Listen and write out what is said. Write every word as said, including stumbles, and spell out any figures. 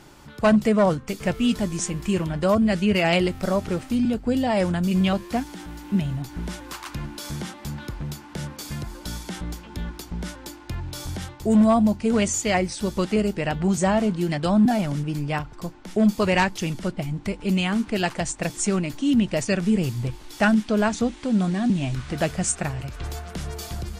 Quante volte capita di sentire una donna dire a el proprio figlio quella è una mignotta? Meno. Un uomo che U S ha il suo potere per abusare di una donna è un vigliacco, un poveraccio impotente e neanche la castrazione chimica servirebbe, tanto là sotto non ha niente da castrare.